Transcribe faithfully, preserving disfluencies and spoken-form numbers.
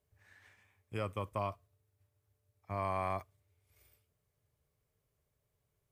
Ja tota, ää,